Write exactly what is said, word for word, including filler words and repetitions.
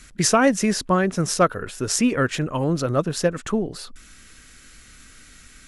Besides these spines and suckers, the sea urchin owns another set of tools.